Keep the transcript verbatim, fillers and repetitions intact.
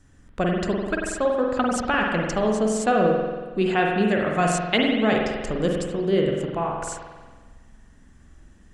But until Quicksilver comes back and tells us so, we have neither of us any right to lift the lid of the box.